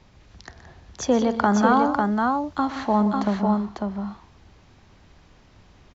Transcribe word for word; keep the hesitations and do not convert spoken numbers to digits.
телеканал афонтово